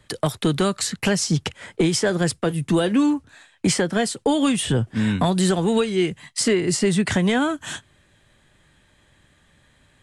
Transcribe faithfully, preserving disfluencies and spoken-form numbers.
orthodoxe classique. Et il ne s'adresse pas du tout à nous, il s'adresse aux Russes, mmh. en disant, vous voyez, ces, ces Ukrainiens...